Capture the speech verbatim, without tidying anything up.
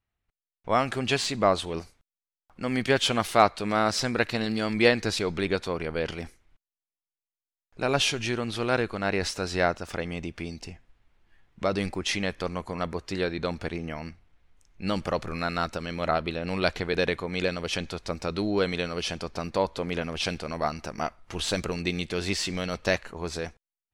Ho anche un Jesse Baswell. Non mi piacciono affatto, ma sembra che nel mio ambiente sia obbligatorio averli. La lascio gironzolare con aria estasiata fra i miei dipinti. Vado in cucina e torno con una bottiglia di Dom Pérignon. Non proprio un'annata memorabile, nulla a che vedere con millenovecentottantadue, millenovecentottantotto, millenovecentonovanta, ma pur sempre un dignitosissimo Enoteck José.